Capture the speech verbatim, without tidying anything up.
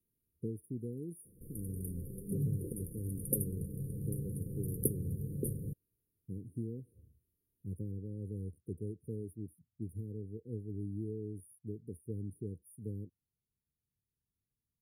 those two days. Right here. I thought of all the, the great players we've, we've had over, over the years, the, the friendships that